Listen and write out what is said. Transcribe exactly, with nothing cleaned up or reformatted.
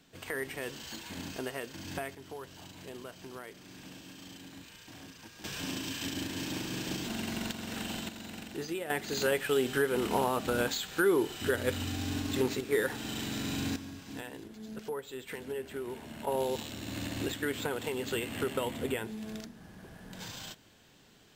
carriage head and the head back and forth and left and right. The Z-axis is actually driven off a screw drive, as you can see here, and the force is transmitted through all the screws simultaneously through a belt again.